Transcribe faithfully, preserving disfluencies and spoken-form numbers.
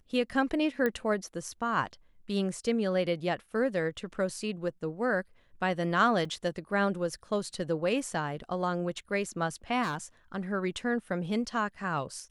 He accompanied her towards the spot, being stimulated yet further to proceed with the work by the knowledge that the ground was close to the wayside along which Grace must pass on her return from Hintock House.